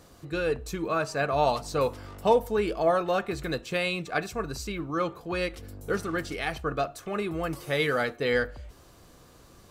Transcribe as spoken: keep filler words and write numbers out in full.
good to us at all. So hopefully our luck is going to change. I just wanted to see real quick. There's the Richie Ashburn, about twenty-one K right there.